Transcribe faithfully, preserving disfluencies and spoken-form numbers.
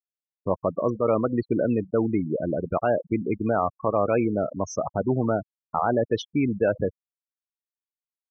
فقد أصدر مجلس الأمن الدولي الأربعاء بالإجماع قرارين، نص أحدهما على تشكيل بعثة